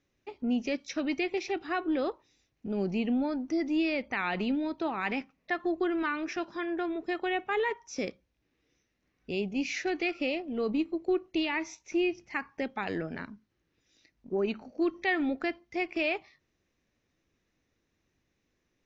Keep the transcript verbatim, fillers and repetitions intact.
নিজের ছবি দেখে সে ভাবলো নদীর মধ্যে দিয়ে তারই মতো আর একটা কুকুর মাংসখণ্ড মুখে করে পালাচ্ছে। এই দৃশ্য দেখে লোভী কুকুরটি আর স্থির থাকতে পারল না। ওই কুকুরটার মুখের থেকে